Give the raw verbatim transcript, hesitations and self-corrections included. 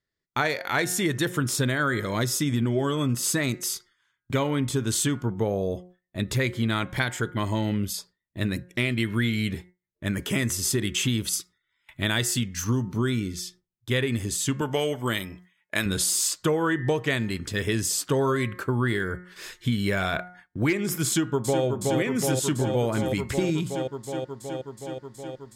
I, I see a different scenario. I see the New Orleans Saints going to the Super Bowl and taking on Patrick Mahomes and the Andy Reid and the Kansas City Chiefs. And I see Drew Brees getting his Super Bowl ring and the storybook ending to his storied career. He uh, wins the Super Bowl, Super Bowl wins Super Bowl, the Super Bowl M V P.